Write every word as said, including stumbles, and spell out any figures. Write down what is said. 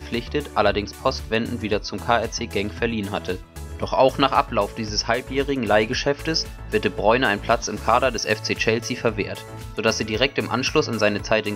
verpflichtet, allerdings postwendend wieder zum K R C Genk verliehen hatte. Doch auch nach Ablauf dieses halbjährigen Leihgeschäftes wird De Bruyne ein Platz im Kader des F C Chelsea verwehrt, sodass er direkt im Anschluss an seine Zeit in